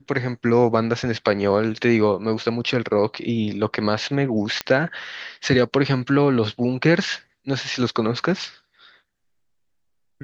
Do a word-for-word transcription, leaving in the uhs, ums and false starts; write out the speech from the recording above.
por ejemplo, bandas en español, te digo, me gusta mucho el rock y lo que más me gusta sería, por ejemplo, Los Bunkers. No sé si los conozcas.